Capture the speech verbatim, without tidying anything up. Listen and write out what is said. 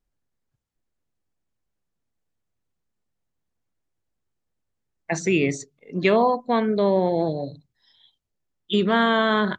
Así es. Yo cuando iba